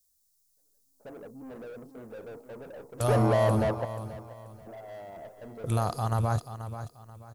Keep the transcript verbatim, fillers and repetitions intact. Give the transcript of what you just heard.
القديمة اللي هي مثلا زي جاد فاذر او كده، ولا اه معتمد على افلام زي لا، انا بعشق